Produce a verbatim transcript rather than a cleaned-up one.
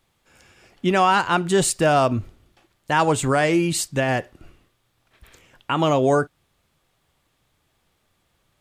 You know, I, I'm just, um, I was raised that I'm going to work